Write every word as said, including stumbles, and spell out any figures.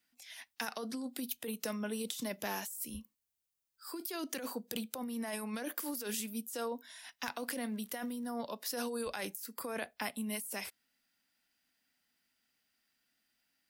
a odlúpiť pritom mliečne pásy. Chuťou trochu pripomínajú mrkvu so živicou a okrem vitamínov obsahujú aj cukor a iné sacharidy.